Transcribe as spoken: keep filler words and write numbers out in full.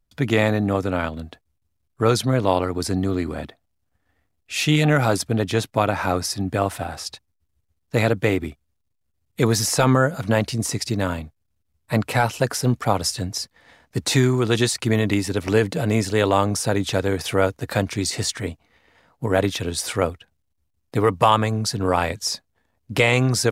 began in Northern Ireland. Rosemary Lawler was a newlywed. She and her husband had just bought a house in Belfast. They had a baby. It was the summer of nineteen sixty-nine, and Catholics and Protestants, the two religious communities that have lived uneasily alongside each other throughout the country's history, were at each other's throat. There were bombings and riots. Gangs of